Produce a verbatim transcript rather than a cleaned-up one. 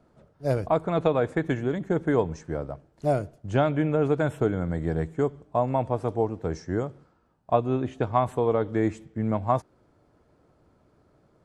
Evet. Akın Atalay FETÖ'cülerin köpeği olmuş bir adam. Evet. Can Dündar'ı zaten söylememe gerek yok. Alman pasaportu taşıyor. Adı işte Hans olarak değişti, bilmem Hans